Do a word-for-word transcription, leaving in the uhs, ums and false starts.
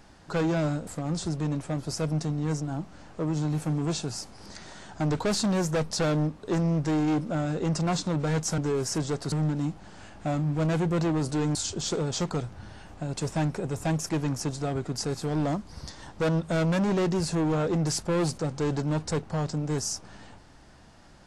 Okay, yeah, France has been in France for seventeen years now, originally from Mauritius. And the question is that um, in the uh, international bay'ats and the Sajda ceremony, um, when everybody was doing sh sh shukr, uh, to thank uh, the Thanksgiving Sajda, we could say, to Allah, then uh, many ladies who were indisposed that they did not take part in this,